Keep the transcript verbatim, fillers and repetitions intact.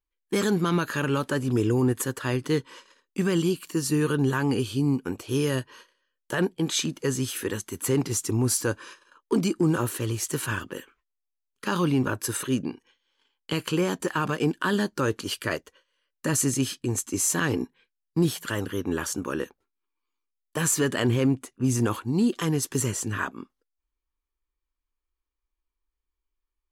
Während Mama Carlotta die Melone zerteilte, überlegte Sören lange hin und her. Dann entschied er sich für das dezenteste Muster und die unauffälligste Farbe. Karolin war zufrieden, erklärte aber in aller Deutlichkeit, dass sie sich ins Design nicht reinreden lassen wolle. Das wird ein Hemd, wie sie noch nie eines besessen haben.